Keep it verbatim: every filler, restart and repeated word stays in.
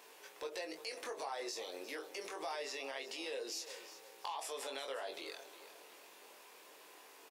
But then improvising, you're improvising ideas off of another idea.